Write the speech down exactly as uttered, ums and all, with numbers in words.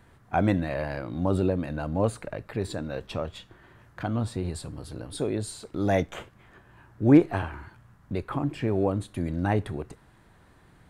I mean, a Muslim in a mosque, a Christian in a church, cannot say he's a Muslim. So it's like we are, the country wants to unite with